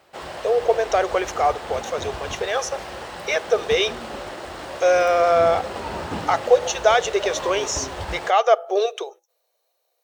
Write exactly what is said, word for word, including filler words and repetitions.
Então um comentário qualificado pode fazer alguma diferença, e também uh, a quantidade de questões de cada ponto